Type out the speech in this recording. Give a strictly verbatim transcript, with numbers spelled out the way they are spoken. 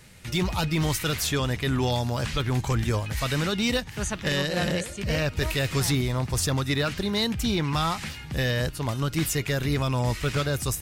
a dimostrazione che l'uomo è proprio un coglione. Fatemelo dire. Lo sapevo eh, che l'avresti detto. Eh, perché è così, eh. non possiamo dire altrimenti, ma eh, insomma notizie che arrivano proprio adesso